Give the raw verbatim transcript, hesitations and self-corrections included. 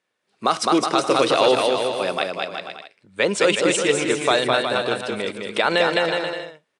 Macht's gut, passt auf euch auf, euer Mike. Wenn's euch bis hierhin gefallen hat, dann dürft ihr mir gerne